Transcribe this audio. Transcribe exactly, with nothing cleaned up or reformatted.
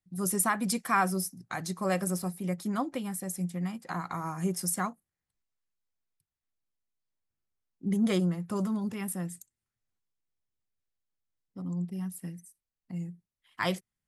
Você sabe de casos ah, de colegas da sua filha que não têm acesso à internet, à, à rede social? Ninguém, né? Todo mundo tem acesso. Todo mundo tem acesso. É. Aí